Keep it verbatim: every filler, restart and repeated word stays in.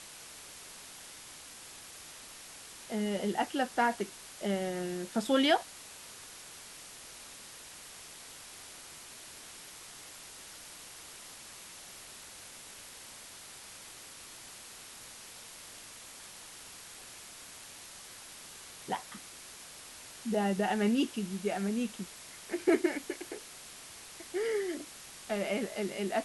آه، الأكلة بتاعتك آه، فاصوليا؟ لا، ده ده أمانيكي، دي دي أمانيكي. ال- ال- ال-